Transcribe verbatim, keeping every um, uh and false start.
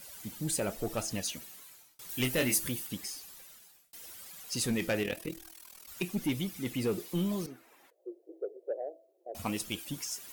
qui pousse à la procrastination. L'état d'esprit fixe. Si ce n'est pas déjà fait, écoutez vite l'épisode onze entre un esprit fixe